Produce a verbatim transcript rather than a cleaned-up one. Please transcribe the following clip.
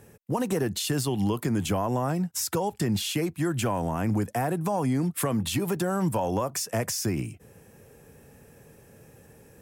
Want to get a chiseled look in the jawline? Sculpt and shape your jawline with added volume from Juvederm Volux X C.